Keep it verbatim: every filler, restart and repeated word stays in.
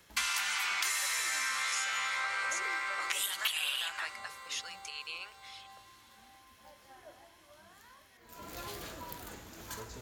Like officially dating.